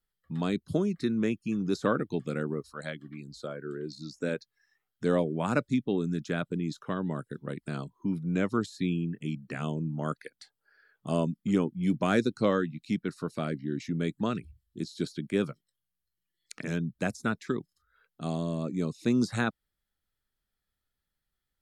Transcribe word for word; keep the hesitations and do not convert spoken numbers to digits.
My point in making this article that I wrote for Hagerty Insider is, is that there are a lot of people in the Japanese car market right now who've never seen a down market. Um, you know, you buy the car, you keep it for five years, you make money. It's just a given. And that's not true. Uh, you know, things happen.